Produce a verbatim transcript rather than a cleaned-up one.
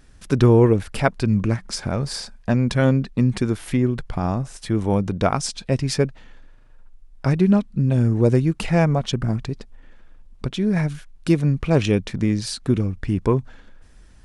the door of Captain Black's house and turned into the field path to avoid the dust, Etty said, "I do not know whether you care much about it, but you have given pleasure to these good old people.